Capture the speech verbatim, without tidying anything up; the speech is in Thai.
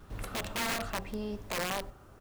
ขอโทษค่ะพี่แต่ว่า